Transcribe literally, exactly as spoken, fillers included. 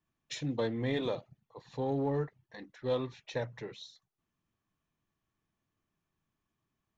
Introduction by Mela, a foreword, and twelve chapters.